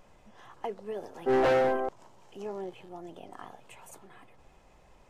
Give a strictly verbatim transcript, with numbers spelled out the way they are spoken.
I really like you. You're one of the people on the game that I like trust one hundred.